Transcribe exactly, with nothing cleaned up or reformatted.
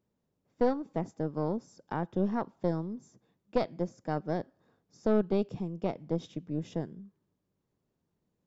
film festivals are to help films get discovered so they can get distribution